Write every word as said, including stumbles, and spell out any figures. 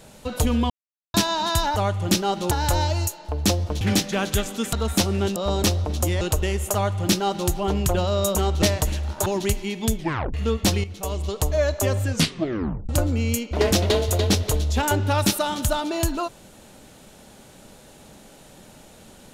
Tomorrow start another fight. You just the sun and sun. Yeah, they start another one. Another worry even look bleak, cause the earth yes is for me. Yeah. Chant a songs I may look.